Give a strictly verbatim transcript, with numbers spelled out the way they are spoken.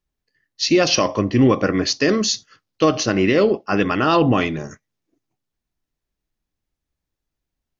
Si açò continua per més temps, tots anireu a demanar almoina.